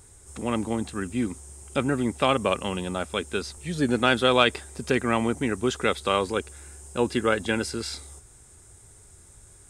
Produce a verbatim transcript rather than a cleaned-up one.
the one I'm going to review. I've never even thought about owning a knife like this. Usually the knives I like to take around with me are bushcraft styles like L T Wright Genesis